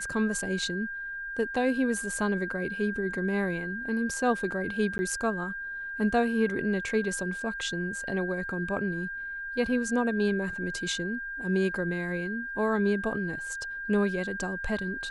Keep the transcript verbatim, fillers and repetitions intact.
next conversation that though he was the son of a great Hebrew grammarian, and himself a great Hebrew scholar, and though he had written a treatise on fluxions and a work on botany, yet he was not a mere mathematician, a mere grammarian, or a mere botanist, nor yet a dull pedant.